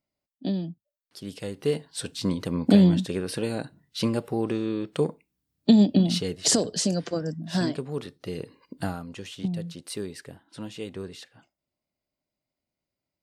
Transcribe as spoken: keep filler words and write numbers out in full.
うん、切り替えてそっちに多分向かいましたけど、うん、それがシンガポールと試合でした、うんうん、そうシンガポール、はい、シンガポールってあ女子たち強いですか、うん、その試合どうでしたか？